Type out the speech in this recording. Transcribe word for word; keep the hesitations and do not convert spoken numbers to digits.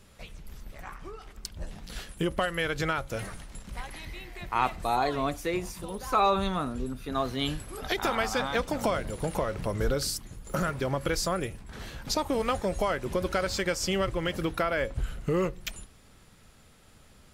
E o Parmeira de nata? Rapaz, ontem vocês foram salve, hein, mano, ali no finalzinho. Então, ah, mas eu concordo, eu concordo. O Palmeiras deu uma pressão ali. Só que eu não concordo quando o cara chega assim, o argumento do cara é... Ah,